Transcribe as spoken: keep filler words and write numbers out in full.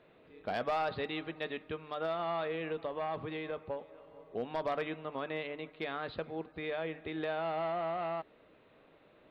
കഅബ ശരീഫിന്റെ ചുറ്റും അതാ ഏഴ് തവാഫ് ചെയ്തപ്പോ ഉമ്മ പറയുന്നു, മോനെ എനിക്ക് ആശ പൂർത്തിയായിട്ടില്ല.